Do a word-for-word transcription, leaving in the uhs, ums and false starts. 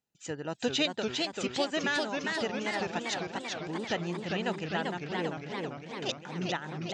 dell'Ottocento si pose mano a terminare la facciata voluta niente meno che da Napoleone, che a Milano